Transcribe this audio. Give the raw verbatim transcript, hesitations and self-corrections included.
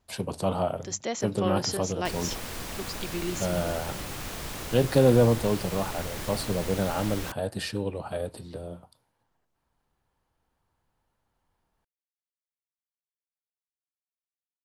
مش هبطلها ابدا، Does this تفضل معاك influences فترة طويلة. light looks releasing? آه غير كده زي ما انت قلت الراحة، يعني الفصل ما بين العمل حياة الشغل وحياة ال